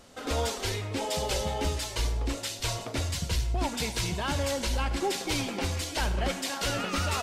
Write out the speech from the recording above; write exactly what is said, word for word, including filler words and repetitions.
Publicidades La Cookie, la reina del sabor.